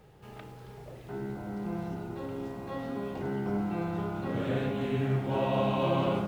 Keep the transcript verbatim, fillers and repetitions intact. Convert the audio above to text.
When you walk